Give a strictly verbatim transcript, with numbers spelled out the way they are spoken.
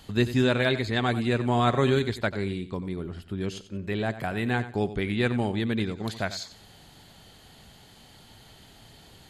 de Ciudad Real, que se llama Guillermo Arroyo y que está aquí conmigo en los estudios de la cadena COPE. Guillermo, bienvenido, ¿cómo estás?